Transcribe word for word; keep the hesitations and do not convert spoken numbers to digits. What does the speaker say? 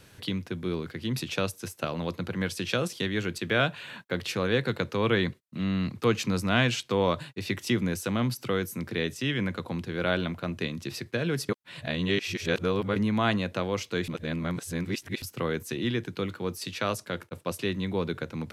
каким ты был и каким сейчас ты стал. Ну вот, например, сейчас я вижу тебя как человека, который м, точно знает, что эффективный эс эм эм строится на креативе, на каком-то виральном контенте. Всегда ли у тебя не ощущаешь понимание того, что эс эм эм строится, или ты только вот сейчас как-то в последние годы к этому